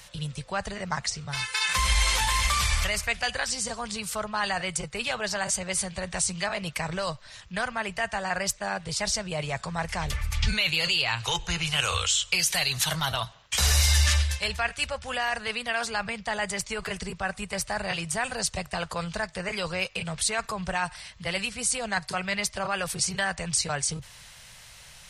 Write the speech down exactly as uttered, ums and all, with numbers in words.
i vint-i-quatre de màxima. Respecte al trànsit, segons informa la D G T, hi ha obres a la C B cent trenta-cinc a Benicarló. Normalitat a la resta de xarxa viària comarcal. Mediodía. Cope Vinaròs. Estar informado. El Partit Popular de Vinaròs lamenta la gestió que el tripartit està realitzant respecte al contracte de lloguer en opció a compra de l'edifici on actualment es troba l'oficina d'atenció al ciutadà.